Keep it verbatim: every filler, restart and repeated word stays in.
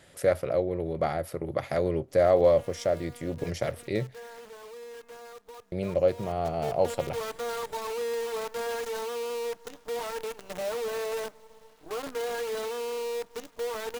فيها في الاول وبعافر وبحاول وبتاع واخش على اليوتيوب ومش عارف ايه مين لغايه ما اوصل لها.